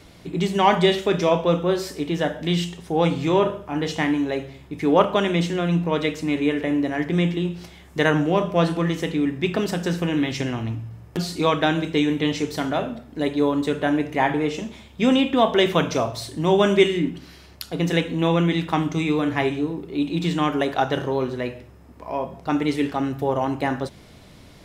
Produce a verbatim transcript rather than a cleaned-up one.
It is not just for job purpose, it is at least for your understanding. Like if you work on a machine learning projects in a real time, then ultimately there are more possibilities that you will become successful in machine learning. Once you are done with the internships and all, like you once you're done with graduation, you need to apply for jobs. No one will, I can say like no one will come to you and hire you. It, it is not like other roles, like uh, companies will come for on campus